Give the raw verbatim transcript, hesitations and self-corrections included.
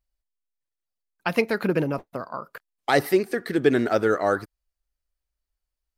I think there could have been another arc. I think there could have been another arc.